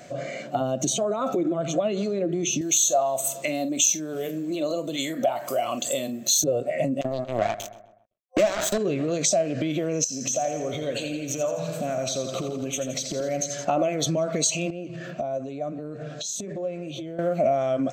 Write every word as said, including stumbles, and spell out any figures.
Uh, to start off with, Marcus, why don't you introduce yourself and make sure, and, you know, a little bit of your background and so and. and Yeah, absolutely. Really excited to be here. This is exciting. We're here at Haneyville, uh, so cool, different experience. Uh, my name is Marcus Haney, uh, the younger sibling here. Um,